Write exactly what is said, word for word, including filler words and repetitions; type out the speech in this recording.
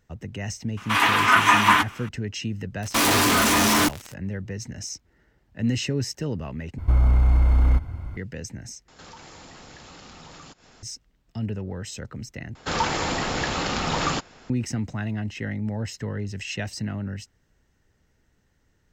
The guest making choices in an effort to achieve the best version of themselves and their business. And this show is still about making your business under the worst circumstance. Weeks I'm planning on sharing more stories of chefs and owners